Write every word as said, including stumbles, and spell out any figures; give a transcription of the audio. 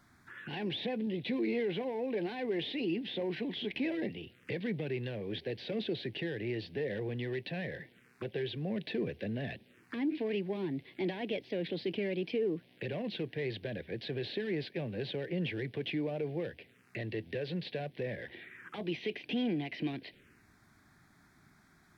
I'm seventy-two years old, and I receive Social Security. Everybody knows that Social Security is there when you retire. But there's more to it than that. I'm forty-one, and I get Social Security, too. It also pays benefits if a serious illness or injury puts you out of work. And it doesn't stop there. I'll be sixteen next month.